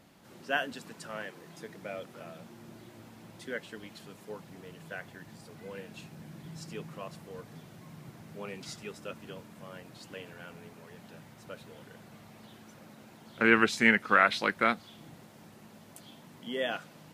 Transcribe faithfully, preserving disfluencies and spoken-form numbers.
that and just the time. It took about uh, two extra weeks for the fork to be manufactured. It's a one inch steel cross fork. One inch steel stuff you don't find just laying around anymore. You have to special order it. Have you ever seen a crash like that? Yeah.